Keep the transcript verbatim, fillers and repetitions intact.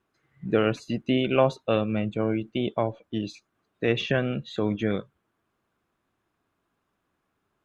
The city lost a majority of its stationed soldiers.